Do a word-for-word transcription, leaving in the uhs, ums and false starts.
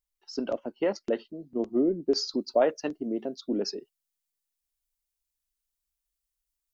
Es sind auf Verkehrsflächen nur Höhen bis zu zwei Zentimetern zulässig.